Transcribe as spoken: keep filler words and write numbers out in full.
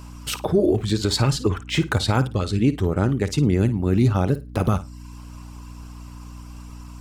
خوف زِ زٕ ساس ٲٹھ چہِ کساد بازٲری دوران گژھِ میٲنۍ مٲلی حالت تباہ۔